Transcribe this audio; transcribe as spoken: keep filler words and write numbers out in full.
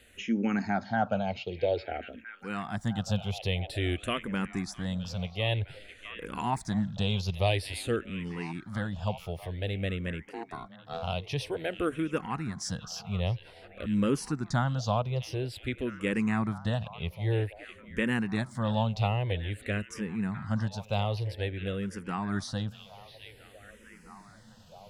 you want to have happen actually does happen. Well, I think it's interesting to talk about these things. And again, often Dave's advice is certainly very helpful for many, many, many people. Uh, just remember who the audience is, you know. Most of the time as audience is people getting out of debt. If you've been out of debt for a long time and you've got, you know, hundreds of thousands, maybe millions of dollars saved,